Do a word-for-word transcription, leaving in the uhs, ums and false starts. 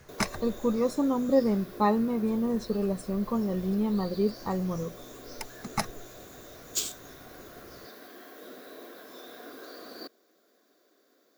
El curioso nombre de Empalme viene de su relación con la línea Madrid-Almorox.